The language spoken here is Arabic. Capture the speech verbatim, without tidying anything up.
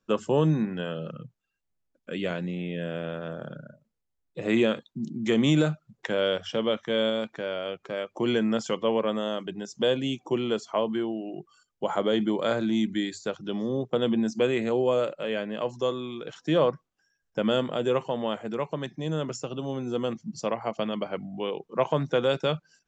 فودافون آه، يعني آه، هي جميلة كشبكة، ك... ككل الناس يعتبر. أنا بالنسبة لي كل أصحابي و... وحبايبي وأهلي بيستخدموه، فأنا بالنسبة لي هو يعني أفضل اختيار. تمام، ادي رقم واحد. رقم اتنين انا بستخدمه من زمان بصراحة، فانا بحبه. رقم ثلاثة